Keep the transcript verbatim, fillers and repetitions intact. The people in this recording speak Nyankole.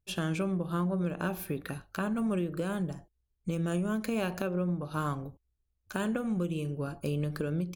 nshanju omu buhango muri Africa kandi omuri Uganda nemanywa nk'eya kabiri omu buhango kandi omu buringwa eine kilomita